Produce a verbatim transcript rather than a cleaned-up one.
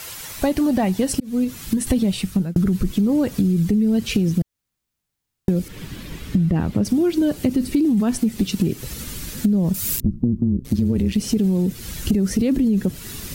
Поэтому да, если вы настоящий фанат группы Кино и до мелочей знаете, да, возможно, этот фильм вас не впечатлит. Но его режиссировал Кирилл Серебренников,